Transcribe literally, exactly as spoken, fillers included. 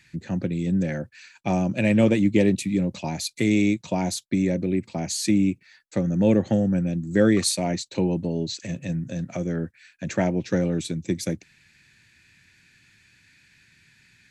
company in there. Um, and I know that you get into, you know, class A, class B, I believe class C from the motorhome, and then various size towables and, and, and other and travel trailers and things like that.